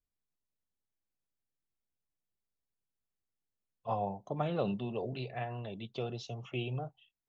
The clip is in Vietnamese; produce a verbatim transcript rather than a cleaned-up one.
Ồ, có mấy lần tôi rủ đi ăn này, đi chơi, đi xem phim á,